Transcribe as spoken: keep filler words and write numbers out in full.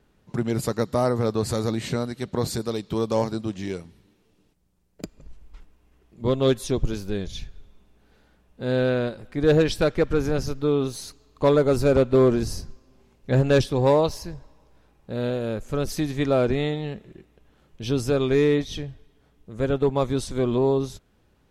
Primeiro secretário, vereador César Alexandre, que proceda a leitura da ordem do dia. Boa noite, senhor presidente. É, queria registrar aqui a presença dos colegas vereadores Ernesto Rossi, é, Francide Vilarini, José Leite, vereador Mavilso Veloso,